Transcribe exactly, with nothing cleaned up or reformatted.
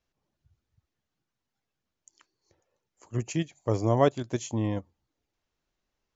включить познаватель точнее